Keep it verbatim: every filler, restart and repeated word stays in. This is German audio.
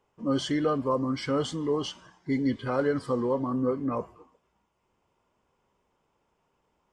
Neuseeland war man chancenlos, gegen Italien verlor man nur knapp.